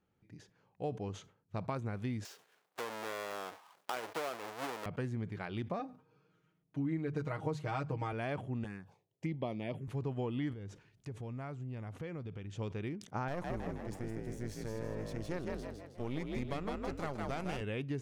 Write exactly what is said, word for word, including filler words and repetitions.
της. Όπως θα πας να δεις τον ε, αετό Ανεγείο να παίζει με τη Γαλύπα, που είναι τετρακόσια άτομα αλλά έχουν τύμπανα, έχουν φωτοβολίδες και φωνάζουν για να φαίνονται περισσότεροι. Α, έχουν και στις Σεϊχέλες. Πολύ τύμπανο και τραγουδάνε ρέγγες.